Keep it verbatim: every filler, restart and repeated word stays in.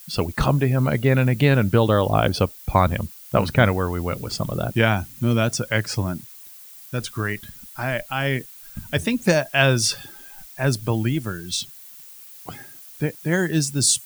So we come to him again and again and build our lives upon him. That was kind of where we went with some of that. Yeah, no, that's excellent. That's great. I I I think that as as believers, th- there is this